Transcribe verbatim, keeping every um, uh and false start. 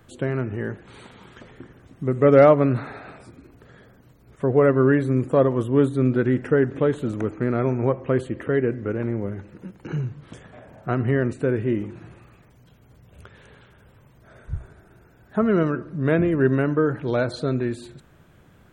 standing here. But Brother Alvin, for whatever reason, thought it was wisdom that he trade places with me, and I don't know what place he traded, but anyway, I'm here instead of he. How many remember, many remember last Sunday's